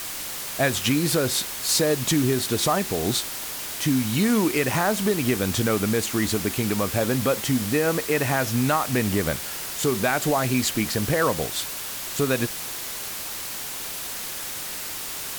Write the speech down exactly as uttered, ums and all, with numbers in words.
As Jesus said to his disciples, "To you it has been given to know the mysteries of the kingdom of heaven, but to them it has not been given." So that's why he speaks in parables, so that